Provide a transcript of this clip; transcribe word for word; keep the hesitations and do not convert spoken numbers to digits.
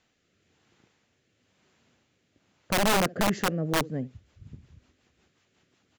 погода крыша навозной